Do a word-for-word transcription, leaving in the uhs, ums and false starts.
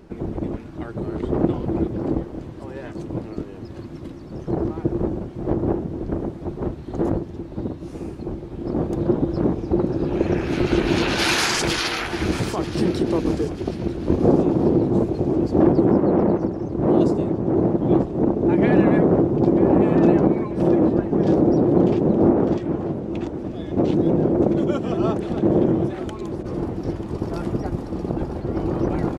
Our cars. No. Oh yeah. Fuck, can't keep up with it. I had it at one oh six right there.